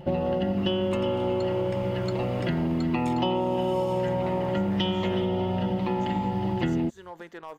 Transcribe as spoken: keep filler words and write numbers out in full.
noventa e nove